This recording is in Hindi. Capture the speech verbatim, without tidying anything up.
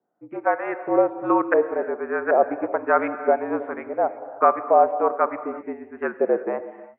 इनके गाने थोड़ा स्लो टाइप रहते थे, जैसे अभी के पंजाबी गाने जो सुनेंगे ना काफी फास्ट और काफी तेजी तेजी से चलते रहते हैं।